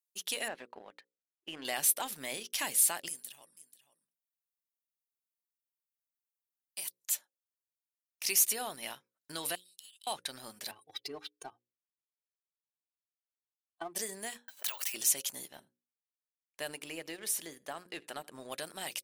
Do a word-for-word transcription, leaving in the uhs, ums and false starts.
Icke övergård. Inläst av mig, Kajsa Linderholm. ett. Christiania, november artonhundraåttioåtta. Andrine drog till sig kniven. Den gled ur slidan utan att Mården märkte.